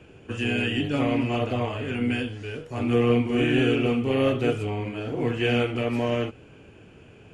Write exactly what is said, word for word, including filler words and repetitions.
Idam Mata Irmed, Pandurum Builam Buddhism, Urjan Dama.